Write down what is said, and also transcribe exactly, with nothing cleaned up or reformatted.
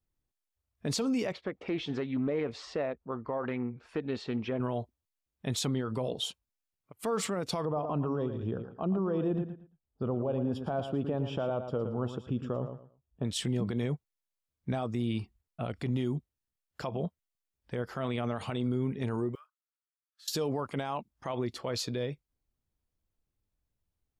and some of the expectations that you may have set regarding fitness in general and some of your goals. But first, we're going to talk about underrated here. Underrated, at a wedding this past weekend. Shout out to Marissa Petro and Sunil Ganu. Now the uh, Ganu couple, they are currently on their honeymoon in Aruba. Still working out probably twice a day.